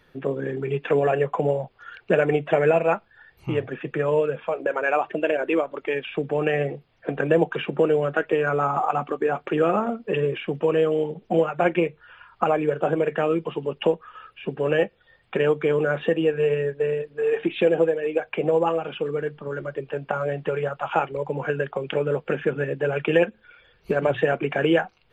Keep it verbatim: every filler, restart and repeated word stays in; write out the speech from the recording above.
tanto del ministro Bolaños como de la ministra Belarra, y en principio de, de manera bastante negativa, porque supone, entendemos que supone un ataque a la, a la propiedad privada, eh, supone un, un ataque a la libertad de mercado y, por supuesto, supone, creo que una serie de, de, de decisiones o de medidas que no van a resolver el problema que intentan, en teoría, atajar, ¿no? Como es el del control de los precios de, del alquiler, y además se aplicaría